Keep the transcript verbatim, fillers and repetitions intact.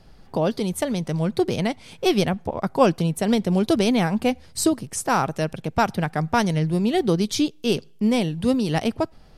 accolto inizialmente molto bene, e viene accolto inizialmente molto bene anche su Kickstarter, perché parte una campagna nel duemiladodici e nel duemilaquattordici